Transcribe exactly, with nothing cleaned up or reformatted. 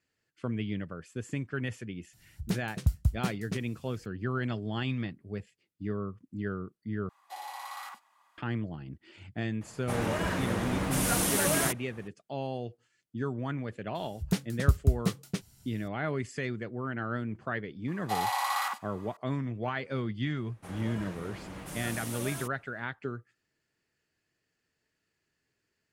from the universe, the synchronicities that ah, you're getting closer. You're in alignment with your your your timeline. And so, you know, when you consider the idea that it's all, you're one with it all, and therefore, you know, I always say that we're in our own private universe, our own Y O U universe, and I'm the lead director, actor,